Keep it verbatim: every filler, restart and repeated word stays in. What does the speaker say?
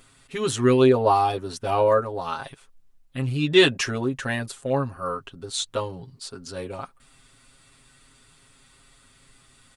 He was really alive as thou art alive, and he did truly transform her to the stone, said Zadok.